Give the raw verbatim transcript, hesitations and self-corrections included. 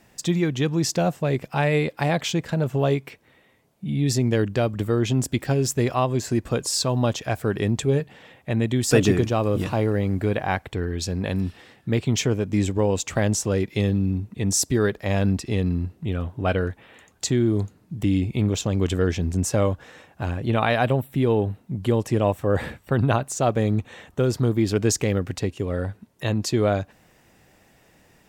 Studio Ghibli stuff, like I, I actually kind of like using their dubbed versions because they obviously put so much effort into it, and they do such they do. a good job of yeah. hiring good actors and, and making sure that these roles translate in, in spirit and in, you know, letter to the English language versions. And so, uh, you know, I, I don't feel guilty at all for, for not subbing those movies or this game in particular. And to, uh,